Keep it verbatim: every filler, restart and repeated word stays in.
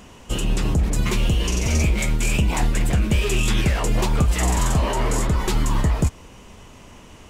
Anything happened to me, you don't walk up down.